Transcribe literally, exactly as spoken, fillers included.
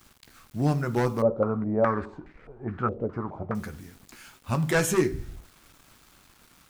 वो हमने बहुत बड़ा कदम लिया और उस इंफ्रास्ट्रक्चर को ख़त्म कर दिया। हम कैसे